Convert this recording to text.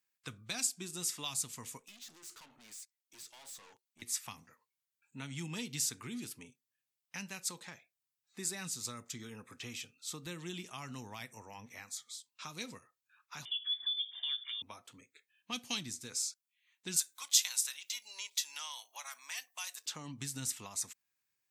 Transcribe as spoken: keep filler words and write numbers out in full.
The best business philosopher for each of these companies is also its founder. Now, you may disagree with me, and that's okay. These answers are up to your interpretation, so there really are no right or wrong answers. However, I about to make. My point is this. There's a good chance that you didn't need to know what I meant by the term business philosopher.